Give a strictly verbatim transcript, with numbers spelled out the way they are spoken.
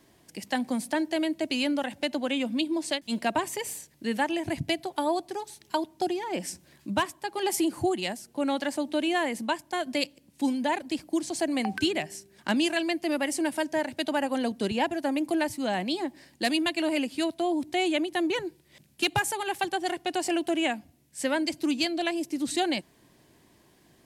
que están constantemente pidiendo respeto por ellos mismos, ser incapaces de darles respeto a otras autoridades. Basta con las injurias con otras autoridades, basta de fundar discursos en mentiras. A mí realmente me parece una falta de respeto para con la autoridad, pero también con la ciudadanía, la misma que los eligió todos ustedes y a mí también. ¿Qué pasa con las faltas de respeto hacia la autoridad? Se van destruyendo las instituciones.